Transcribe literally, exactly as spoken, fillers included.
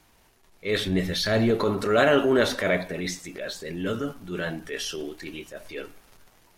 Es necesario controlar algunas características del lodo durante su utilización.